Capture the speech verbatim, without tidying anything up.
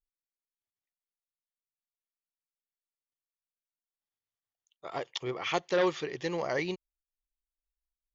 بيبقى حتى لو الفرقتين واقعين.